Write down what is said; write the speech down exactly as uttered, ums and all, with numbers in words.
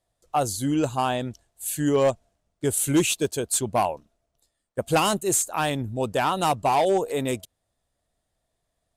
Asylheim für Geflüchtete zu bauen. Geplant ist ein moderner Bau, Energie